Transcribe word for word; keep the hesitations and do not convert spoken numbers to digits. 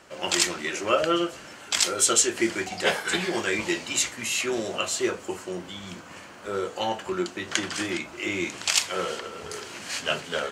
en région liégeoise. Euh, ça s'est fait petit à petit, on a eu des discussions assez approfondies euh, entre le P T B et euh, la, la,